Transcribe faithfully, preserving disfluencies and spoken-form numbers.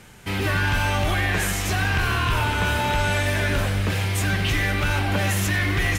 Now it's time to keep my pessimism.